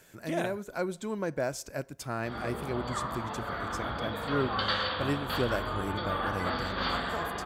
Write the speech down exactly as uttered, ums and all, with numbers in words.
I yeah. mean, I was I was doing my best at the time. I think I would do some things differently the second time through, but I didn't feel that great about what I had done when I left.